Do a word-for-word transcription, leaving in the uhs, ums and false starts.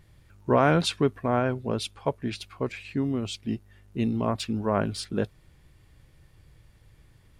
Ryle's reply was published posthumously in Martin Ryle's Let.